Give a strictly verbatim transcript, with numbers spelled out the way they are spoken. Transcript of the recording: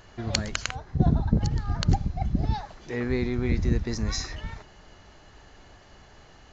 Like, they really, really do the business.